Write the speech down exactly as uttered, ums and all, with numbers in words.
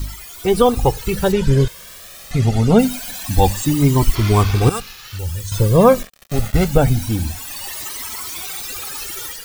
এজন শক্তিশালী বিৰোধী হ'বলৈ বক্সিং ৰিঙত সোমোৱাৰ সময়ত মহেশ্বৰৰ উদ্বেগ বাঢ়িছিল।